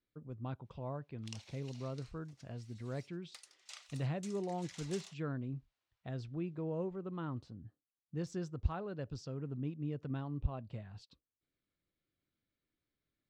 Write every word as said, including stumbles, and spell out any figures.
with Michael Clark and Michaela Rutherford as the directors, and to have you along for this journey as we go over the mountain. This is the pilot episode of the Meet Me at the Mountain podcast.